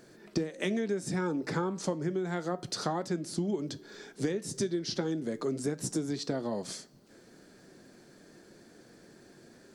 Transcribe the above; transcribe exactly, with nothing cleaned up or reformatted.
Der Engel des Herrn kam vom Himmel herab, trat hinzu und wälzte den Stein weg und setzte sich darauf.